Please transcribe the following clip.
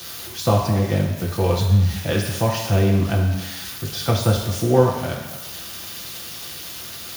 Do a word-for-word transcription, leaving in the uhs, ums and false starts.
starting again, because mm-hmm. it is the first time, and we've discussed this before, uh,